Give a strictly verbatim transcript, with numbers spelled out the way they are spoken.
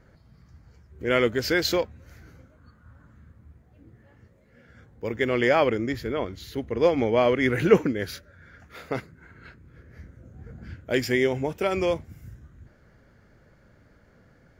Mira lo que es eso. ¿Por qué no le abren? Dice, no, el Superdomo va a abrir el lunes. Ahí seguimos mostrando.